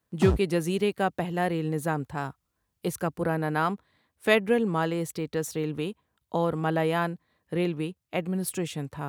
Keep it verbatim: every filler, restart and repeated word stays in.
جو کہ جزیرے کا پہلا ریل نظام تھا اس کا پرانا نام فیڈرل مالے اسٹیٹس ریلوے اور مالایان ریلوے ایڈمنسٹریشن تھا ۔